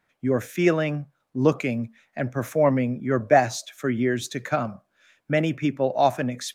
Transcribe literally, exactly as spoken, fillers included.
You're feeling, looking, and performing your best for years to come. Many people often experience